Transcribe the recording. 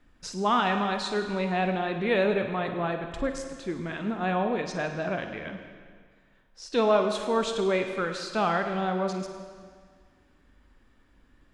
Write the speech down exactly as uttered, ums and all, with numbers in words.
Slime, I certainly had an idea that it might lie betwixt the two men. I always had that idea. Still, I was forced to wait for a start, and I wasn't